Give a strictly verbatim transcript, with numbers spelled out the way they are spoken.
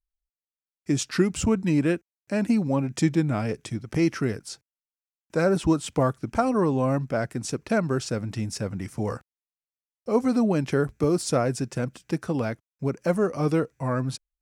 His troops would need it, and he wanted to deny it to the Patriots. That is what sparked the powder alarm back in September seventeen seventy-four. Over the winter, both sides attempted to collect whatever other arms